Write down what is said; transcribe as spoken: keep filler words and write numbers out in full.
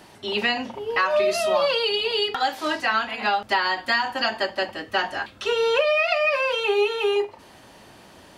even after you swap. Let's slow it down and go da da da da da da da da. Keep.